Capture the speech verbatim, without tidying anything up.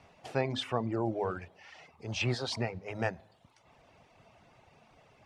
things from your word. In Jesus' name, amen.